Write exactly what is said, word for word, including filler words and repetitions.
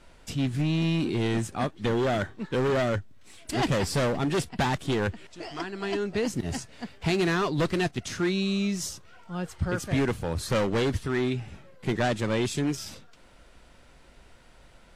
T V is up. There we are. There we are. Okay, so I'm just back here, just minding my own business, hanging out, looking at the trees. Oh, it's perfect. It's beautiful. So wave three, congratulations.